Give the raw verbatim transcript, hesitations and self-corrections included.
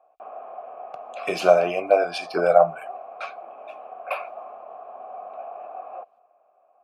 Es la leyenda del sitio del hambre.